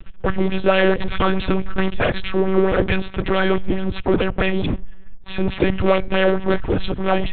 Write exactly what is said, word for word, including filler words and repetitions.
One desire to find some pretext to run away against the dry opinions for their pain, since they dwelt there with reckless of light.